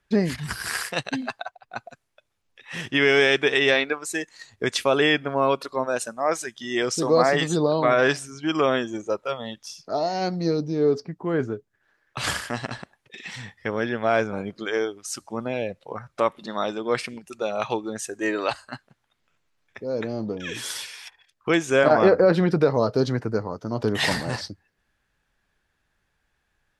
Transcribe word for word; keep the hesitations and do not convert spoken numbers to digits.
Sim. E, eu- e ainda você, eu te falei numa outra conversa nossa que eu Você sou gosta do mais, vilão? mais dos vilões, exatamente. Ah, meu Deus, que coisa. É bom demais, mano. Inclu- O Sukuna é, porra, top demais. Eu gosto muito da arrogância dele lá. Caramba, meu. Pois é, Ah, eu, eu mano. admito a derrota, eu admito a derrota. Não teve como essa.